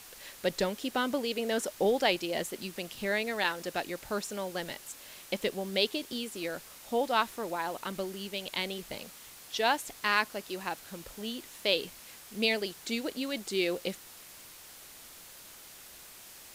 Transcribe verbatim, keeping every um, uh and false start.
But don't keep on believing those old ideas that you've been carrying around about your personal limits. If it will make it easier, hold off for a while on believing anything. Just act like you have complete faith. Merely do what you would do if